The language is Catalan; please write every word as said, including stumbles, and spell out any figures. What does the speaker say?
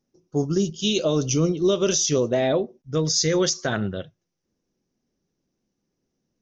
publiqui al juny la versió deu del seu estàndard.